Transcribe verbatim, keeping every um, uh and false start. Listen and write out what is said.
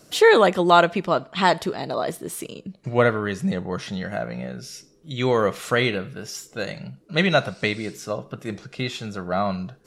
Sure, like a lot of people have had to analyze this scene. Whatever reason the abortion you're having is, you're afraid of this thing. Maybe not the baby itself, but the implications around